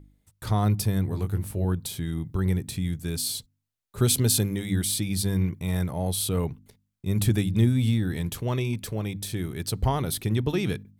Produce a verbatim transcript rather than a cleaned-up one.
content. We're looking forward to bringing it to you this Christmas and New Year season, and also into the new year in twenty twenty-two. It's upon us. Can you believe it?